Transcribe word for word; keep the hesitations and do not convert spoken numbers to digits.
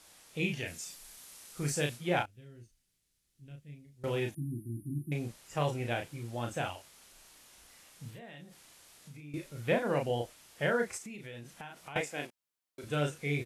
agents who said, yeah, there's nothing really nothing tells me that he wants out. Then the venerable Eric Stevens at Iceman does a